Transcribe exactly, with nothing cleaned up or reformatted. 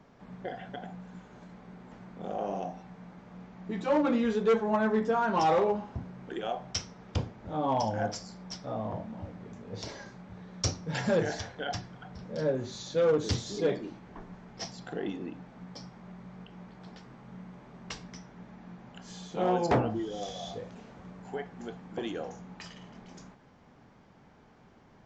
Oh. You told me to use a different one every time, Otto. Yeah. Oh. That's. Oh my goodness. That is, that is so it's sick. Crazy. It's crazy. So uh, it's gonna be uh, sick. Quick with video.